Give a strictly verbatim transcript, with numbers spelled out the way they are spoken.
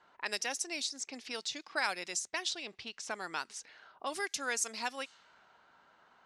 and the destinations can feel too crowded, especially in peak summer months. Over-tourism heavily